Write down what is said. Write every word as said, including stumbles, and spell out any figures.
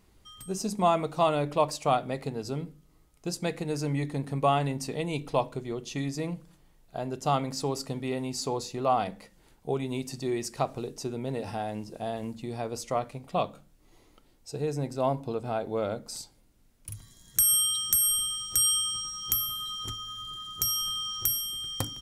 This is my Meccano clock stripe mechanism. This mechanism you can combine into any clock of your choosing, and the timing source can be any source you like. All you need to do is couple it to the minute hand and you have a striking clock. So here's an example of how it works.